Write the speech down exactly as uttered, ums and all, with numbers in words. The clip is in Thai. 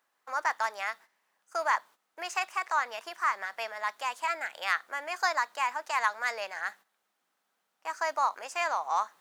ว่าแบบตอนเนี้ยคือแบบไม่ใช่แค่ตอนเนี้ยที่ผ่านมาเปมันรักแกแค่ไหนอะมันไม่เคยรักแกเท่าแกรักมันเลยนะแกเคยบอกไม่ใช่หรอ